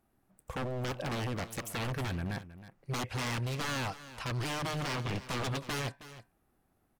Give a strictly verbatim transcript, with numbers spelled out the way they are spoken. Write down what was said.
คงมัดอะไรให้แบบซับซ้อนขนาดนั้นน่ะในแพลนนี่ก็ทำให้เรื่องราวใหญ่โตมากๆ